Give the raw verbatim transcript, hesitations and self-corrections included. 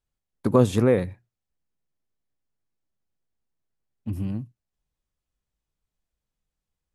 Tu gosta de ler? Uhum.